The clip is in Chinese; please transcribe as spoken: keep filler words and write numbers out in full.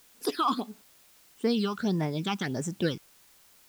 所以有可能人家讲的是对的。